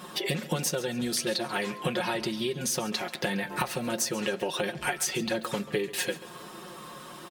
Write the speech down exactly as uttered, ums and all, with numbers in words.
in unseren Newsletter ein und erhalte jeden Sonntag deine Affirmation der Woche als Hintergrundbild für